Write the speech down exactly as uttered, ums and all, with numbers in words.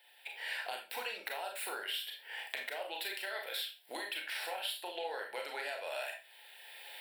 on putting God first, and God will take care of us. We're to trust the Lord, whether we have a